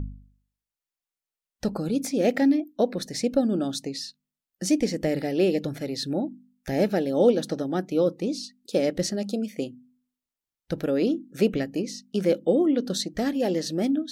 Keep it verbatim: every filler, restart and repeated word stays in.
Το κορίτσι έκανε όπως της είπε ο νουνός της. Ζήτησε τα εργαλεία για τον θερισμό, τα έβαλε όλα στο δωμάτιό της και έπεσε να κοιμηθεί. Το πρωί, δίπλα της, είδε όλο το σιτάρι αλεσμένο